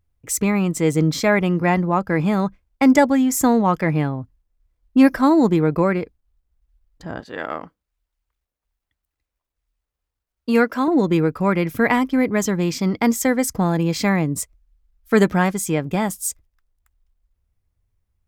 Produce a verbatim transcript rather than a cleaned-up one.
Experiences in Sheridan Grand Walker Hill and W Soul Walker Hill. Your call will be recorded. Your call will be recorded for accurate reservation and service quality assurance. For the privacy of guests,